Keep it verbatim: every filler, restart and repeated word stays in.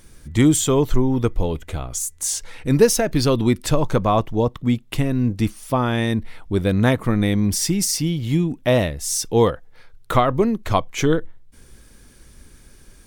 do so through the podcasts. In this episode, we talk about what we can define with an acronym C C U S, or Carbon Capture